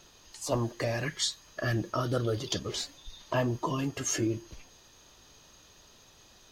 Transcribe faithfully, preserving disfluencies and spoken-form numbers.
some carrots and other vegetables. I'm going to feed